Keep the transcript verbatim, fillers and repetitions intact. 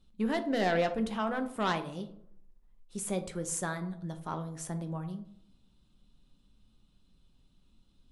"You had Mary up in town on Friday," he said to his son on the following Sunday morning.